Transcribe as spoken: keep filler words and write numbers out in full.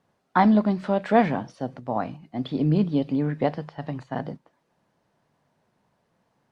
"I'm looking for a treasure," said the boy, and he immediately regretted having said it.